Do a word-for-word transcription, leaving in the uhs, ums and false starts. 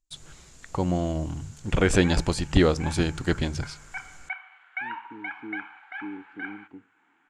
como reseñas positivas. No sé, ¿tú qué piensas? Sí, sí, sí, excelente.